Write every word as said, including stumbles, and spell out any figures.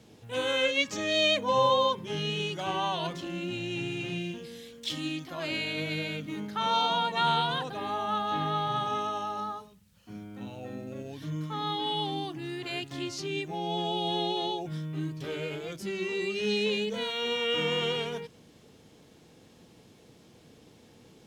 英知を磨き鍛える体香る歴史を受け継いで